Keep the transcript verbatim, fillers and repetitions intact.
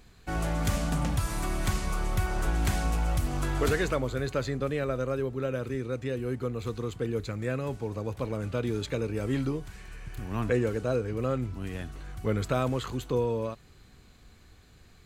Pues aquí estamos, en esta sintonía, la de Radio Popular Herri Ratia, y hoy con nosotros Pello Chandiano, portavoz parlamentario de Euskal Herria Bildu. Pello, ¿qué tal? Muy bien. Bueno, estábamos justo